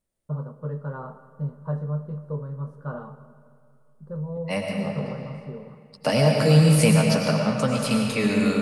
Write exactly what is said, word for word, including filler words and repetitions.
まだこれからね、始まっていくと思いますから、とてもね、でいいと思いますよ。も、大学院生になっちゃったら本当に研究